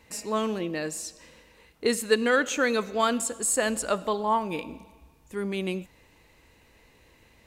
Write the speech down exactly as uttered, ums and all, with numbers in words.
Loneliness is the nurturing of one's sense of belonging through meaning.